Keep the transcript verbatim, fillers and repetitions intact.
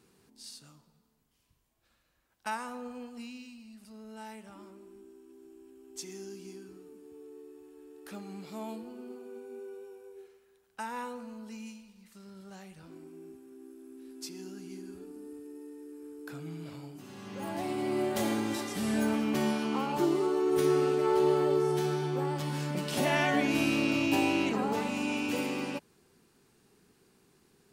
So I'll leave the light on till you come home. I'll leave the light on till you come home.